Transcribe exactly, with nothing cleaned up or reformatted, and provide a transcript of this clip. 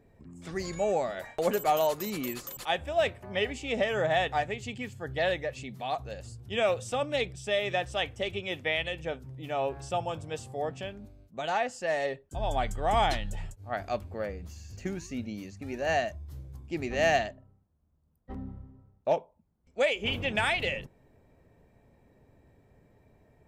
Three more. What about all these? I feel like maybe she hit her head. I think she keeps forgetting that she bought this. You know, some may say that's like taking advantage of, you know, someone's misfortune. But I say, I'm on my grind. All right, upgrades. Two C Ds. Give me that. Give me that. Oh. Wait, he denied it.